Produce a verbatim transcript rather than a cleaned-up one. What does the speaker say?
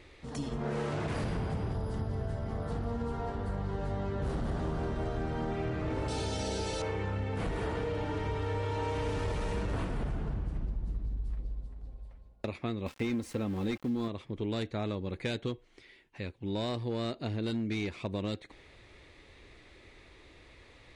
Die. الرحمن الرحيم. السلام عليكم ورحمة الله تعالى وبركاته. حياكم الله وأهلا بحضراتكم.